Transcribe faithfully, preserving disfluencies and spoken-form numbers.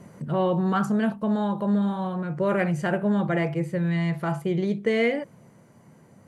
O más o menos cómo, cómo me puedo organizar como para que se me facilite.